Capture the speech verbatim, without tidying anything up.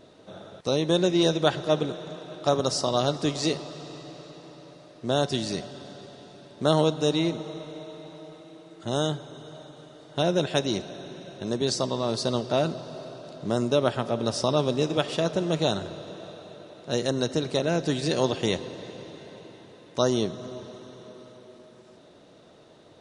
طيب الذي يذبح قبل قبل الصلاة هل تجزئ؟ ما تجزئ. ما هو الدليل؟ ها هذا الحديث، النبي صلى الله عليه وسلم قال: من ذبح قبل الصلاة فليذبح شاة مكانها، أي أن تلك لا تجزئ أضحية. طيب